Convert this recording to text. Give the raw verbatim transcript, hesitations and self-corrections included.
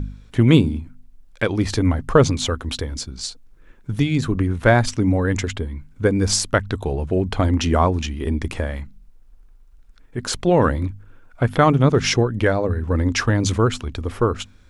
To me, at least in my present circumstances, these would be vastly more interesting than this spectacle of old-time geology in decay. Exploring, I found another short gallery running transversely to the first.